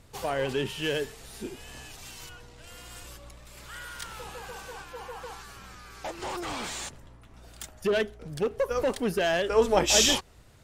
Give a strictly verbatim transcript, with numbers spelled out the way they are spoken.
Fire this shit. Among Us. Did I? What the that, fuck was that? That was my shit.